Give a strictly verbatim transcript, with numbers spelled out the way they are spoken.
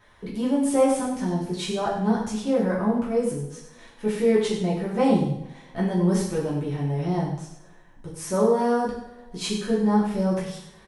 would even say sometimes that she ought not to hear her own praises, for fear it should make her vain, and then whisper them behind their hands, but so loud that she could not fail to hear.